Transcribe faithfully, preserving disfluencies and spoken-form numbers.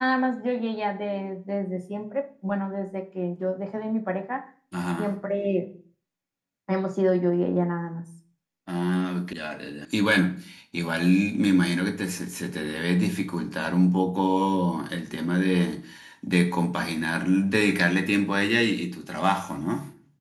Nada más yo y ella de desde siempre, bueno, desde que yo dejé de mi pareja, Ajá. siempre hemos sido yo y ella nada más. Ah, ok, ya, ya, ya. Y bueno, igual me imagino que te- se, se te debe dificultar un poco el tema de, de compaginar, dedicarle tiempo a ella y, y tu trabajo, ¿no?